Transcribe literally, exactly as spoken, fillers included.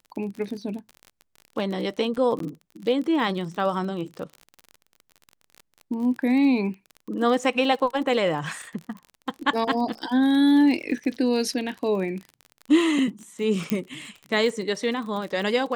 como profesora? Bueno, yo tengo veinte años trabajando en esto. Ok. No me saqué la cuenta de la edad. No, ay, es que tu voz suena joven. Sí, claro, yo soy, yo soy una joven, todavía no llevo